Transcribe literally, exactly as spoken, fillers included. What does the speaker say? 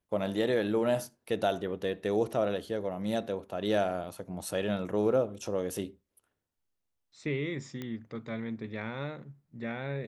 con el diario del lunes, ¿qué tal? Tipo, ¿te, te gusta haber elegido economía? ¿Te gustaría, o sea, como seguir en el rubro? Yo creo que sí. Sí, sí, totalmente. Ya, ya